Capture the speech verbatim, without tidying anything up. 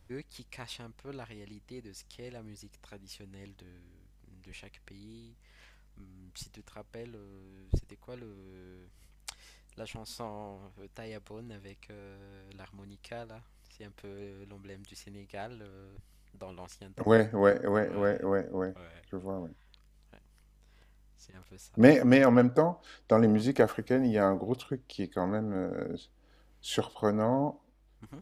eux qui cachent un peu la réalité de ce qu'est la musique traditionnelle de, de chaque pays. Hum, Si tu te rappelles, euh, c'était quoi le la chanson euh, Tayabonne avec euh, l'harmonica là? C'est un peu l'emblème du Sénégal euh, dans l'ancien temps. Ouais, ouais, ouais, ouais, Ouais, ouais, ouais. ouais, Je vois, ouais. ouais, c'est un peu ça. Mais, mais en même temps, dans les musiques africaines, il y a un gros truc qui est quand même euh, surprenant. Mhm.